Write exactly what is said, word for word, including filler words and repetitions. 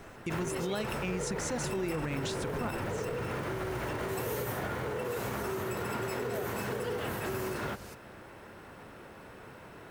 It was like a successfully arranged surprise.